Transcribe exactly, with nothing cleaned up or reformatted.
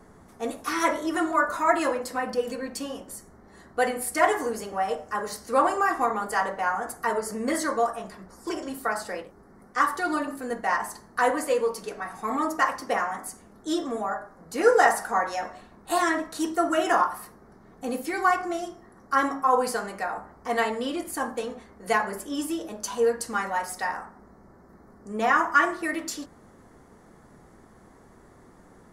and add even more cardio into my daily routines. But instead of losing weight, I was throwing my hormones out of balance, I was miserable and completely frustrated. After learning from the best, I was able to get my hormones back to balance, eat more, do less cardio, and keep the weight off. And if you're like me, I'm always on the go, and I needed something that was easy and tailored to my lifestyle. Now I'm here to teach